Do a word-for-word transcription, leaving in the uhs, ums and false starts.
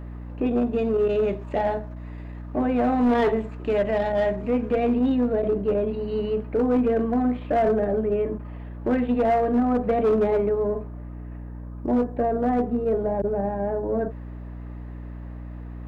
Княгиница, ой, омарский рад, жигали, варгали, туля муншалалин, уж я уну дернялю, вот ладила, вот